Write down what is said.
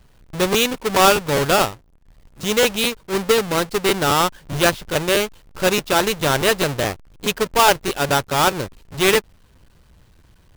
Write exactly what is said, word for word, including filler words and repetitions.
नवीन कुमार गौड़ा, जिनेंगी उं'दे मंच दे नांऽ यश कन्नै खरी चाल्ली जानेआ जंदा ऐ, इक भारती अदाकार न जेह्ड़े